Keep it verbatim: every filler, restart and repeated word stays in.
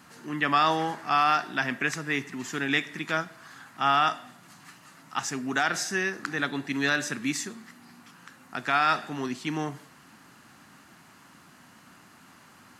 un llamado a las empresas de distribución eléctrica a asegurarse de la continuidad del servicio. Acá, como dijimos,